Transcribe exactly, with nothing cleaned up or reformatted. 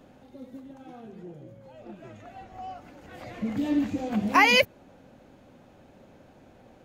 Allez.